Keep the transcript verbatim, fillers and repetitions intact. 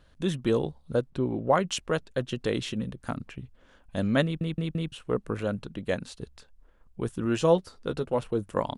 This bill led to widespread agitation in the country, and many N I P S were presented against it, with the result that it was withdrawn.